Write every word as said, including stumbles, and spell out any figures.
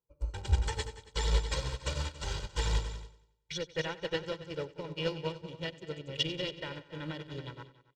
Getterate per occhi da un con Bosnia i Hercegovine žive danas su na marginama.